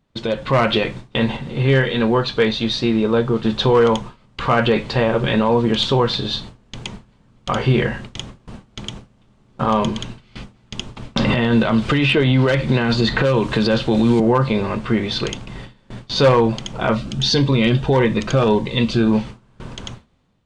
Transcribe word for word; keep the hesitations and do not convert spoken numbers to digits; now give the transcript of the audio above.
that project. And here in the workspace you see the Allegro tutorial project tab, and all of your sources are here. Um, and I'm pretty sure you recognize this code because that's what we were working on previously. So I've simply imported the code into